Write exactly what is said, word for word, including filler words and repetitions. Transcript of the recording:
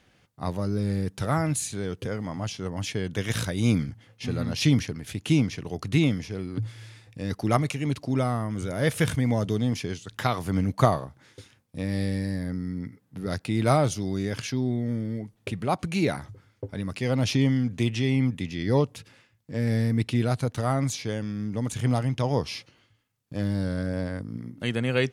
אבל טרנס זה יותר ממש, ממש דרך חיים של אנשים, של מפיקים, של רוקדים, של... כולם מכירים את כולם, זה ההפך ממועדונים שיש קר ומנוכר. והקהילה הזו היא איכשהו קיבלה פגיעה. אני מכיר אנשים, די-ג'יים, די-ג'יות, מקהילת הטרנס, שהם לא מצליחים להרים את הראש. נגיד, אני